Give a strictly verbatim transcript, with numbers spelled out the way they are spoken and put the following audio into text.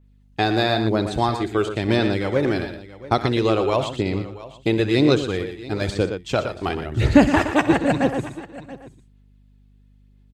And then when Swansea first came in, they go, wait a minute, how can you let a Welsh team into the English league? And they said, shut up, mind your own business.